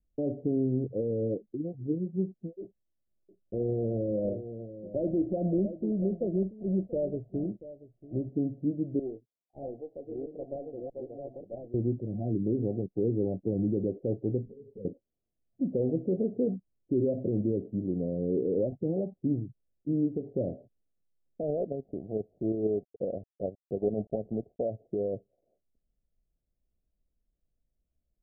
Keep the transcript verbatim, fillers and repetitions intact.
Assim, é, eu vejo que é, vai deixar muito, muita gente preguiçosa, assim, no sentido de, ah, eu vou fazer o trabalho agora, eu vou fazer o trabalho mesmo, alguma coisa, uma planilha de Excel toda perfeita. Então você vai ter- querer aprender aquilo, né? Eu eu acho que é relativo. E o que você acha? É, realmente, você é, é, chegou num ponto muito forte, que é